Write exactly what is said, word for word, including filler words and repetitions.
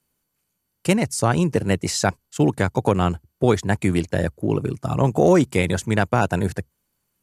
Kenet saa internetissä sulkea kokonaan pois näkyviltä ja kuuluviltaan? Onko oikein, jos minä päätän yhtä